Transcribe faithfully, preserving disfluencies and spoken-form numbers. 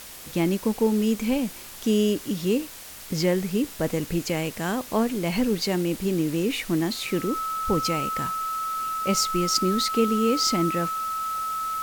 वैज्ञानिकों को उम्मीद है कि ये जल्द ही बदल भी जाएगा और लहर ऊर्जा में भी निवेश होना शुरू हो जाएगा। एस बी एस न्यूज़ के लिए सैंड्रा